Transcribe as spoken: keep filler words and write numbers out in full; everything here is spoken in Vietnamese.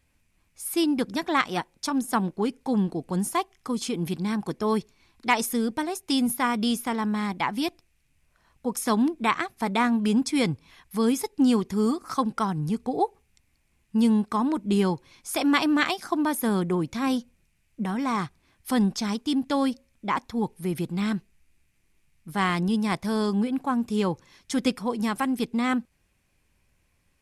Xin được nhắc lại ạ, trong dòng cuối cùng của cuốn sách Câu chuyện Việt Nam của tôi, Đại sứ Palestine Saadi Salama đã viết: cuộc sống đã và đang biến chuyển với rất nhiều thứ không còn như cũ. Nhưng có một điều sẽ mãi mãi không bao giờ đổi thay, đó là phần trái tim tôi đã thuộc về Việt Nam. Và như nhà thơ Nguyễn Quang Thiều, Chủ tịch Hội Nhà văn Việt Nam,